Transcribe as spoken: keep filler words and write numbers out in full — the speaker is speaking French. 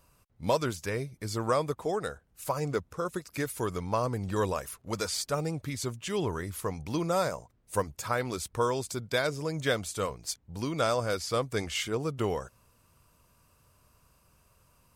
Mother's Day is around the corner. Find the perfect gift for the mom in your life with a stunning piece of jewelry from Blue Nile. From timeless pearls to dazzling gemstones, Blue Nile has something she'll adore.